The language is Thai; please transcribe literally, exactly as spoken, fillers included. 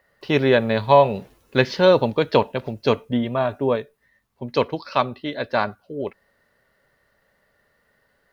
ที่เรียนในห้องเลคเชอร์ผมก็จดนะผมจดดีมากด้วยผมจดทุกคำที่อาจารย์พูด